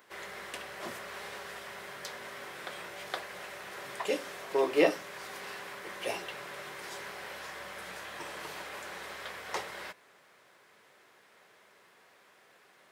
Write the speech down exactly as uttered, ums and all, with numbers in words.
Okay, हो गया plant.